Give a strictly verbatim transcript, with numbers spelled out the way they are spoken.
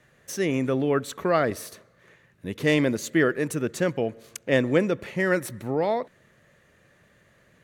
seeing the Lord's Christ. And he came in the Spirit into the temple, and when the parents brought